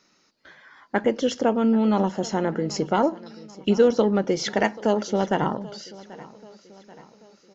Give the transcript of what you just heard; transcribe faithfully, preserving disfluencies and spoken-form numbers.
Aquests es troben un a la façana principal i dos del mateix caràcter als laterals.